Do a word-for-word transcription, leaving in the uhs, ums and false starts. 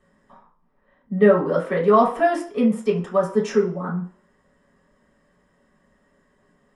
No, Wilfred, your first instinct was the true one.